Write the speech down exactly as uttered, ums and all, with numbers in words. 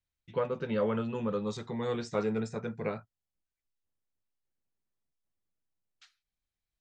cuando tenía buenos números. No sé cómo le está yendo en esta temporada.